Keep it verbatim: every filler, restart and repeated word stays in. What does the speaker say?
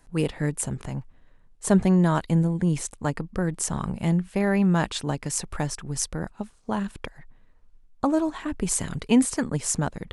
We had heard something, something not in the least like a bird song and very much like a suppressed whisper of laughter. A little happy sound, instantly smothered